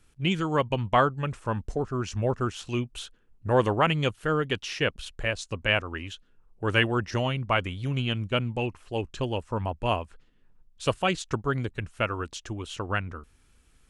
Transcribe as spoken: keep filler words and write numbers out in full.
Neither a bombardment from Porter's mortar sloops nor the running of Farragut's ships past the batteries, where they were joined by the Union gunboat flotilla from above, sufficed to bring the Confederates to a surrender.